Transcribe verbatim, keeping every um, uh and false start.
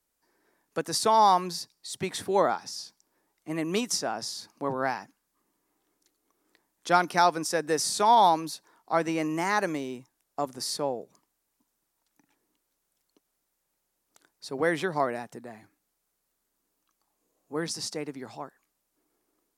But the Psalms speaks for us, and it meets us where we're at. John Calvin said this, Psalms are the anatomy of the soul. So where's your heart at today? Where's the state of your heart?